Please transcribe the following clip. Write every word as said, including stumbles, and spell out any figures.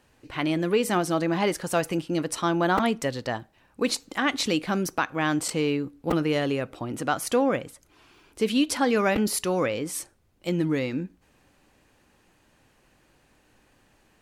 Penny, and the reason I was nodding my head is because I was thinking of a time when I da-da-da, which actually comes back round to one of the earlier points about stories. So if you tell your own stories in the room,